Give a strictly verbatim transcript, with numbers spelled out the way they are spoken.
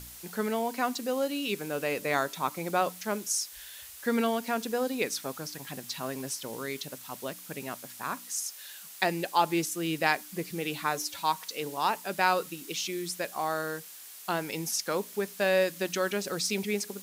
criminal accountability, even though they, they are talking about Trump's criminal accountability. It's focused on kind of telling the story to the public, putting out the facts. And obviously that the committee has talked a lot about the issues that are um, in scope with the, the Georgia, or seem to be in scope with